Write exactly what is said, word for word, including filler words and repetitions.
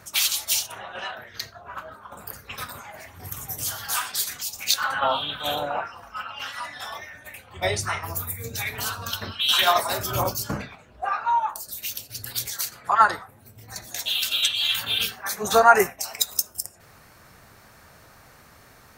Onari. Who's Onari?